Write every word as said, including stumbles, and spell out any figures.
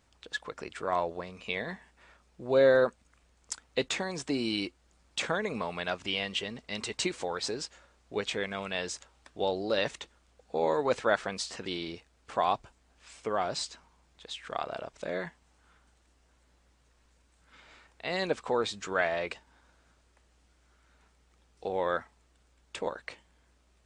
Just quickly draw a wing here, where it turns the turning moment of the engine into two forces, which are known as, well, lift, or with reference to the prop, thrust. Just draw that up there. And of course drag, or torque.